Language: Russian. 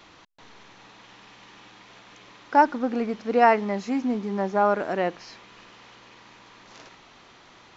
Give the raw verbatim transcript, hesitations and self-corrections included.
как выглядит в реальной жизни динозавр рекс